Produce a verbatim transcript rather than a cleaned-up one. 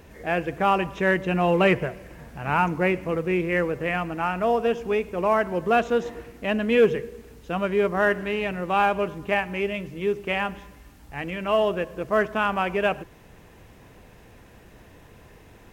as the college church in Olathe. And I'm grateful to be here with him. And I know this week the Lord will bless us in the music. Some of you have heard me in revivals and camp meetings and youth camps, and you know that the first time I get up